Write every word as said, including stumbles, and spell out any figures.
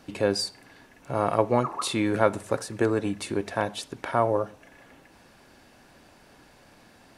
because uh, I want to have the flexibility to attach the power